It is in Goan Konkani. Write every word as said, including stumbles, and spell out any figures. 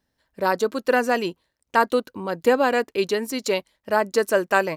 राजपुत्रा जाली, तातूंत मध्य भारत एजन्सीचें राज्य चलतालें.